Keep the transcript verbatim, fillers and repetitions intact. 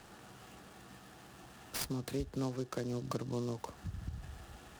смотреть новый конек горбунок